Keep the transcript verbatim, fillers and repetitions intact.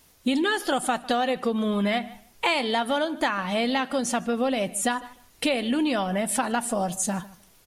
Il nostro fattore comune è la volontà e la consapevolezza che l'unione fa la forza.